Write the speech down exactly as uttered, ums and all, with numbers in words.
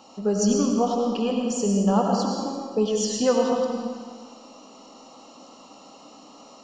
über sieben Wochen gehendes Seminar besuchen, welches vier Wochen